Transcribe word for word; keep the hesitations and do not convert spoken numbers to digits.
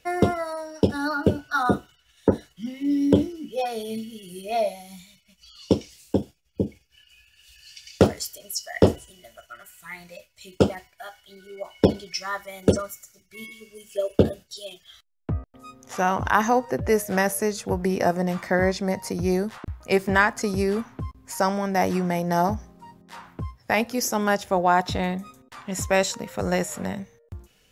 Uh, uh, uh. Mm, yeah, yeah. First things first, you're never gonna find it. Pick back up and you walk in the drive and don't stop the beat. Here we go again. So I hope that this message will be of an encouragement to you. If not to you, someone that you may know. Thank you so much for watching, especially for listening.